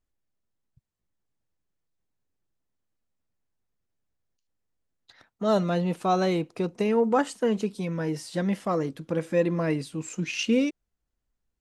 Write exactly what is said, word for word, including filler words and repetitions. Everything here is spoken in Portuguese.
Mano, mas me fala aí, porque eu tenho bastante aqui, mas já me fala aí, tu prefere mais o sushi?